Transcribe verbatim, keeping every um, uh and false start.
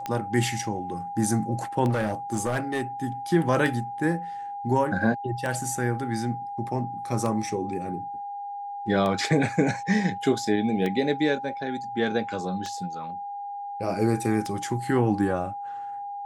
beş üç oldu. Bizim o kupon da yattı. Zannettik ki VAR'a gitti. Gol Aha. geçersiz sayıldı. Bizim kupon kazanmış oldu yani. Ya çok sevindim ya. Gene bir yerden kaybedip bir yerden kazanmışsınız ama. Ya evet evet o çok iyi oldu ya.